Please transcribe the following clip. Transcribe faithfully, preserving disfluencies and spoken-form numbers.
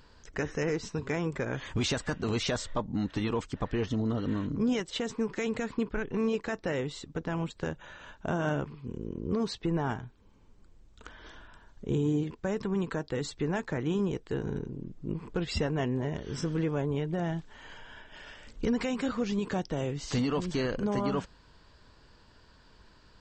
Катаюсь на коньках. Вы сейчас, вы сейчас по тренировке по-прежнему... На... Нет, сейчас на коньках не, про... не катаюсь, потому что, э, ну, спина. И поэтому не катаюсь. Спина, колени – это профессиональное заболевание, да. И на коньках уже не катаюсь. Тренировки... Но... Тренировки...